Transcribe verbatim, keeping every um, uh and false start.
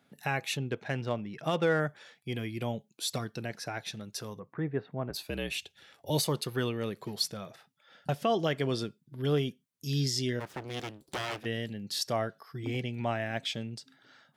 action depends on the other. You know, you don't start the next action until the previous one is finished. All sorts of really, really cool stuff. I felt like it was a really easier for me to dive in and start creating my actions